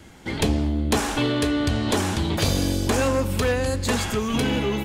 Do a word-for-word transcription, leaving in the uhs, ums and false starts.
Well, I've read just a little